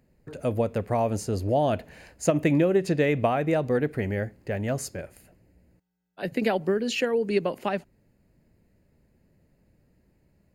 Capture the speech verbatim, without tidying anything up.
of what the provinces want, something noted today by the Alberta Premier, Danielle Smith. I think Alberta's share will be about five